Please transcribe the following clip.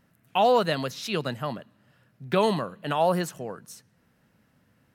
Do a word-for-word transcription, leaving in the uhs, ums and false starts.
all of them with shield and helmet, Gomer and all his hordes.